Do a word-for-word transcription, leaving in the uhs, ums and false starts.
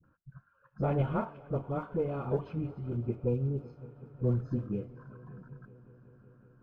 Seine Haft verbrachte er ausschließlich im Gefängnis von Sighet.